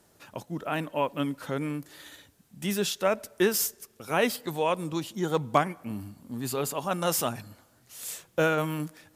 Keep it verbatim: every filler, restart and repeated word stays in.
auch gut einordnen können. Diese Stadt ist reich geworden durch ihre Banken. Wie soll es auch anders sein? Ähm,